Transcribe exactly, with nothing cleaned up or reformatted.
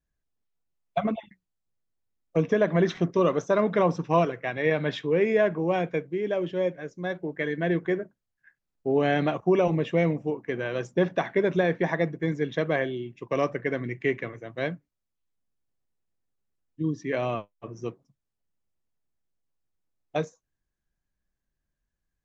أما أنا قلت لك ماليش في الطرق، بس انا ممكن اوصفها لك. يعني هي مشويه جواها تتبيله وشويه اسماك وكاليماري وكده، ومقفوله ومشويه من فوق كده، بس تفتح كده تلاقي في حاجات بتنزل شبه الشوكولاته كده من الكيكه مثلا، فاهم؟ جوسي، اه بالظبط. بس